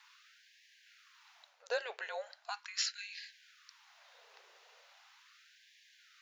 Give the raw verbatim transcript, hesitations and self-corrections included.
Да люблю, а ты своих?